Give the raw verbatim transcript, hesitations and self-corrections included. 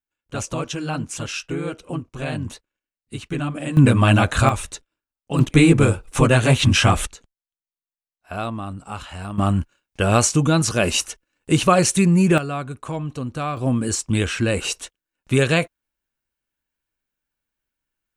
Das deutsche Land zerstört und brennt. Ich bin am Ende meiner Kraft und bebe vor der Rechenschaft. Hermann, ach Hermann, da hast du ganz recht. Ich weiß, die Niederlage kommt und darum ist mir schlecht. Wir recken